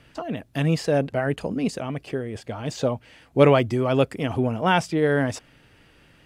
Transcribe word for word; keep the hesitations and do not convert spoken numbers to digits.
sign it. And he said, Barry told me, he said, I'm a curious guy. So what do I do? I look, you know, who won it last year? And I said,